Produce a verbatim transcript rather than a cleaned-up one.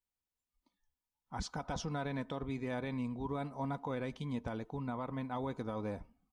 Askatasunaren etorbidearen inguruan honako eraikin eta leku nabarmen hauek daude.